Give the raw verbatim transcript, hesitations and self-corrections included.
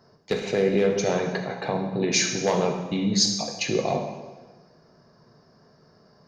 The failure to accomplish one of these put you up.